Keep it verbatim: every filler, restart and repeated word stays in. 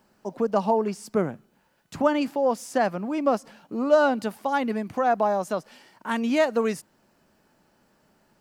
with the Holy Spirit twenty-four seven. We must learn to find him in prayer by ourselves. And yet there is